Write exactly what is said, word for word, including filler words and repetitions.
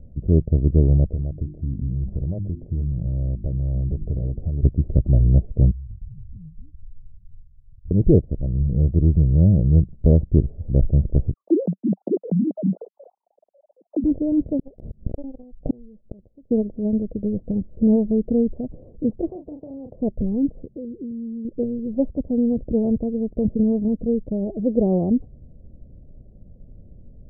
Trójka Wydziału Matematyki i Informatyki, panią doktor Aleksandrę Kislak-Malinowską. To nie pierwsze pani wyróżnienie, nie po raz pierwszy chyba w ten sposób. Wiem, że w tym roku jest to trzeci rok z rzędu, kiedy jestem w finałowej trójce. Jest trochę zdążyłam krzepnąć i z zaskoczeniem odkryłam tak, że tą finałową trójkę wygrałam.